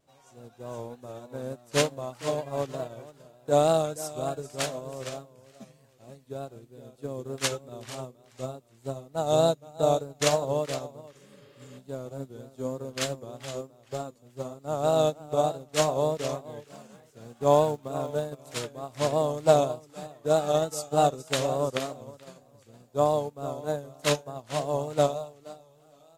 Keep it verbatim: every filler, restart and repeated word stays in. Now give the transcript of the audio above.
دامن تو محالم دست بردارم، اگر به جرم محبت زند در دارم، اگر به جرم محبت زند بردارم. دامن تو محالم دست بردارم، دامن تو محالم